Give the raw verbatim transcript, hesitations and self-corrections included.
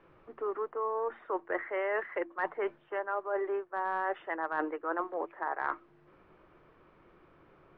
درود و صبح بخیر خدمت جناب عالی و شنوندگان محترم.